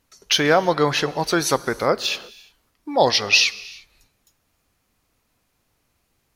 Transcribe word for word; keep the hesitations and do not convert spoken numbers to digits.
Czy ja mogę się o coś zapytać? Możesz.